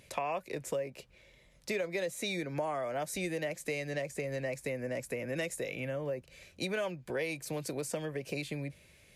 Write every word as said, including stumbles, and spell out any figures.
talk, it's like, dude, I'm gonna see you tomorrow, and I'll see you the next day, and the next day, and the next day, and the next day, and the next day, you know? Like, even on breaks, once it was summer vacation, we